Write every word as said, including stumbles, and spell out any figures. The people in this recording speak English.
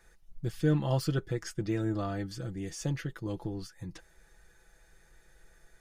The film also depicts the daily lives of the eccentric locals in